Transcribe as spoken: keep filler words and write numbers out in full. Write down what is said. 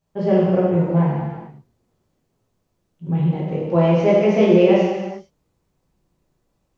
O sea, los propios carros. Imagínate, puede ser que se llegue a...